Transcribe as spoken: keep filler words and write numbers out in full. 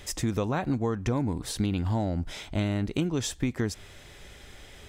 to the Latin word domus, meaning home, and English speakers